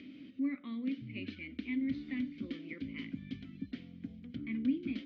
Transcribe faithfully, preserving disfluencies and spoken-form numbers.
We're always patient and respectful of your pet. And we make